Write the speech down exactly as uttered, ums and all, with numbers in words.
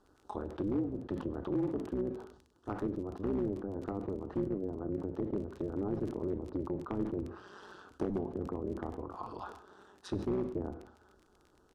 Kaikki miehet tekivät ulkotyötä, rakentivat veneitä ja kaatoivat hirviä, vai mitä tekivät, ja naiset olivat niin kuin kaiken pomo, joka oli katon alla. Se selkeä